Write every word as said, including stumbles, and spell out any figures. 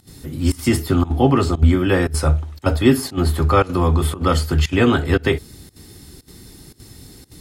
естественным образом является ответственностью каждого государства-члена этой